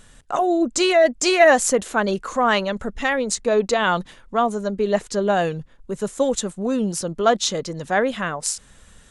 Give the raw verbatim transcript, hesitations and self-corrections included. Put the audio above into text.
"Oh, dear, dear," said Fanny, crying and preparing to go down rather than be left alone, with the thought of wounds and bloodshed in the very house.